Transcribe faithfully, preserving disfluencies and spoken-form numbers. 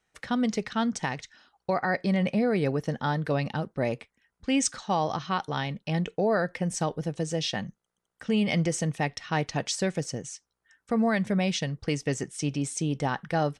come into contact or are in an area with an ongoing outbreak, please call a hotline and or consult with a physician. Clean and disinfect high-touch surfaces. For more information, please visit c d c dot gov